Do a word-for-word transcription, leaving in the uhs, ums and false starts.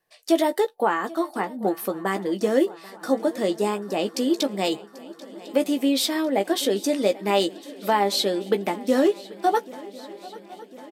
Cho ra kết quả có khoảng một phần ba nữ giới không có thời gian giải trí trong ngày. Vậy thì vì sao lại có sự chênh lệch này và sự bình đẳng giới? Có bắt